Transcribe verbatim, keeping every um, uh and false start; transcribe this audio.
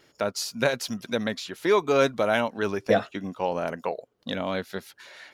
That's that's that makes you feel good, but I don't really think yeah. you can call that a goal. You know, if if